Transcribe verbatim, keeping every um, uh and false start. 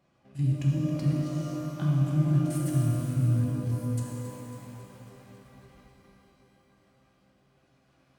Wie du dich am wohlsten fühlst.